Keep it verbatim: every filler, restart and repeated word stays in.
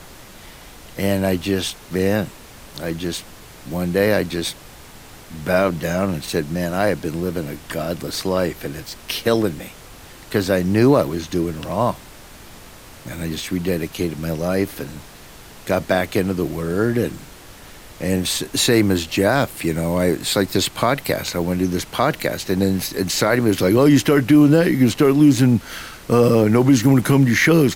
And I just, man, I just, one day I just bowed down and said, man, I have been living a godless life, and it's killing me, because I knew I was doing wrong. And I just rededicated my life and got back into the Word, and and same as Jeff, you know, I, it's like this podcast. I want to do this podcast, and then inside of me was like, oh, you start doing that, you're going to start losing, uh, nobody's going to come to your shows.